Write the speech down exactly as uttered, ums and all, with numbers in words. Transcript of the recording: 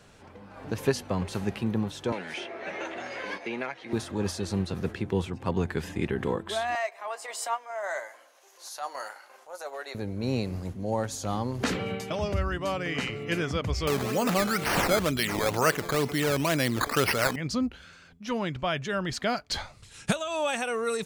The fist bumps of the Kingdom of Stoners. The innocuous witticisms of the People's Republic of Theater Dorks. Greg, how was your summer? Summer? What does that word even mean? Like more some? Hello, everybody. It is episode one hundred seventy of Recotopia. My name is Chris Atkinson, joined by Jeremy Scott. Hello, I had a really